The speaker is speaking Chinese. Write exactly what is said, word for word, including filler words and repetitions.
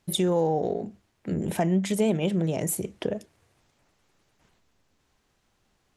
就嗯，反正之间也没什么联系。对，